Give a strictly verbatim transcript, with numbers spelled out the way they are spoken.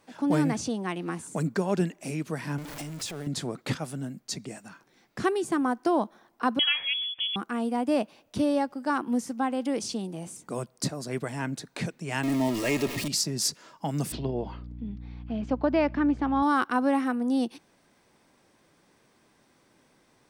このようなシーンがあります。When God and Abraham enter into a covenant together. 神様とアブラハムの間で契約が結ばれるシーンです。God tells Abraham to cut the animal, lay the pieces on the floor. うんえー、そこで神様はアブラハムに